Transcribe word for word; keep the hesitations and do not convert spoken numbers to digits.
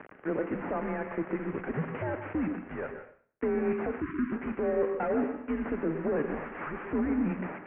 They're like insomniacs with things that they can't sleep. Yeah. They took people out into the woods for three weeks.